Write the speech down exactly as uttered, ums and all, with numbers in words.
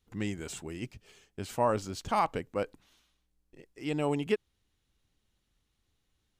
me this week as far as this topic. But, you know, when you get